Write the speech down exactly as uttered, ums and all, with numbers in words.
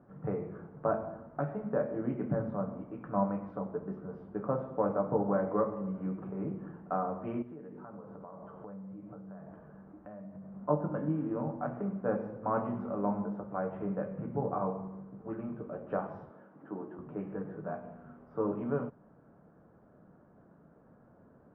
pay. But I think that it really depends on the economics of the business. Because, for example, where I grew up in the U K, uh, V A T at the time was about twenty percent. And ultimately, you know, I think there's margins along the supply chain that people are willing to adjust to, to cater to that. So even